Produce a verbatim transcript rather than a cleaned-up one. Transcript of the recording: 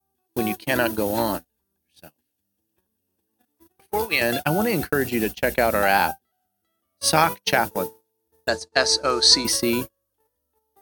when you cannot go on yourself. Before we end, I want to encourage you to check out our app, Sock Chaplain. That's S O C C